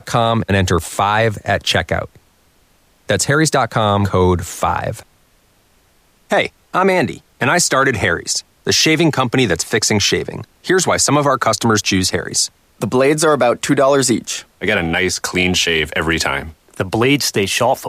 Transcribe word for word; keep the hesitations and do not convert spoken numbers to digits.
com and enter five at checkout. That's harrys dot com, code five. Hey, I'm Andy, and I started Harry's, the shaving company that's fixing shaving. Here's why some of our customers choose Harry's. The blades are about two dollars each. I get a nice clean shave every time. The blades stay sharp for